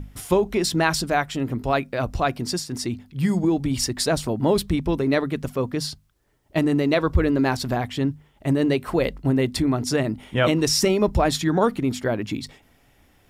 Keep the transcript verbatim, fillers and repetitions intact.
focus, massive action, and comply, apply consistency, you will be successful. Most people, they never get the focus, and then they never put in the massive action, and then they quit when they're two months in. Yep. And the same applies to your marketing strategies.